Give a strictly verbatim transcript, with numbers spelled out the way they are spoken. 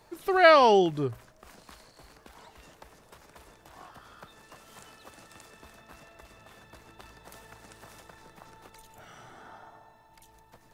Thrilled.